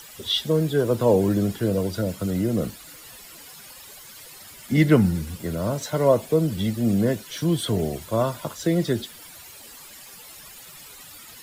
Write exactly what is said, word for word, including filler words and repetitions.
실혼주의가 더 어울리는 표현이라고 생각하는 이유는 이름이나 살아왔던 미국 내 주소가 학생이 제출